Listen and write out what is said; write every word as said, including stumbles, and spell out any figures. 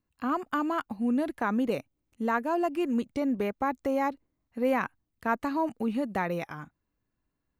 ᱟᱢ ᱟᱢᱟᱜ ᱦᱩᱱᱟᱹᱨ ᱠᱟᱹᱢᱤᱨᱮ ᱞᱟᱜᱟᱣ ᱞᱟᱹᱜᱤᱫ ᱢᱤᱫᱴᱟᱝ ᱵᱮᱯᱟᱨ ᱛᱮᱭᱟᱨ ᱨᱮᱭᱟᱜ ᱠᱟᱛᱷᱟ ᱦᱚᱸᱢ ᱩᱭᱦᱟᱹᱨ ᱫᱟᱲᱮᱭᱟᱜᱼᱟ ᱾